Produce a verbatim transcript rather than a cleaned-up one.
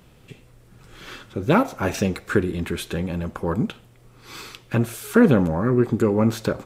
So that's, I think, pretty interesting and important. And furthermore, we can go one step